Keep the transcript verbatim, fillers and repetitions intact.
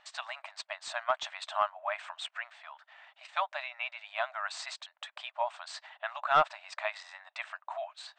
Mister Lincoln spent so much of his time away from Springfield, he felt that he needed a younger assistant to keep office and look after his cases in the different courts.